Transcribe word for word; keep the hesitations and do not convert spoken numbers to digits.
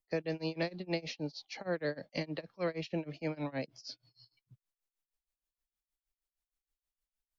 in the United Nations Charter and Declaration of Human Rights.